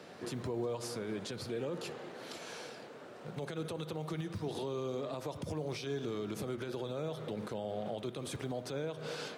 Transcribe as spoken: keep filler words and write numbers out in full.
Tim Powers et James Blaylock. Donc un auteur notamment connu pour euh, avoir prolongé le, le fameux Blade Runner, donc en, en deux tomes supplémentaires,